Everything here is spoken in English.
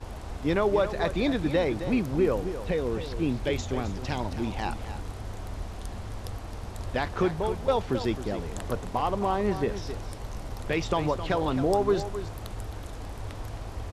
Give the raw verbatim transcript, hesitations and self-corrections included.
You know what? At the end of the day, we will tailor a scheme based around the talent we have. That could bode well for Zeke Elliott, but the bottom line is this. Based on what Kellen Moore was